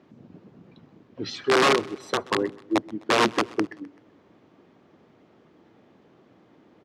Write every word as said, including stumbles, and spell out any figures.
The story of the suffering will be very differently.